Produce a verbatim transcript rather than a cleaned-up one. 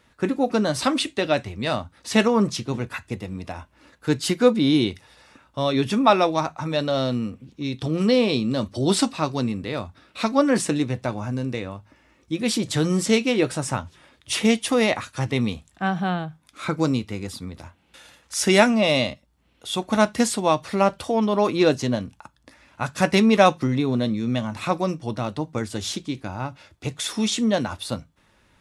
그리고 그는 삼십 대가 되며 새로운 직업을 갖게 됩니다. 그 직업이 어, 요즘 말라고 하면은 이 동네에 있는 보습 학원인데요. 학원을 설립했다고 하는데요. 이것이 전 세계 역사상 최초의 아카데미 아하. 학원이 되겠습니다. 서양의 소크라테스와 플라톤으로 이어지는 아카데미라 불리우는 유명한 학원보다도 벌써 시기가 백수십 년 앞선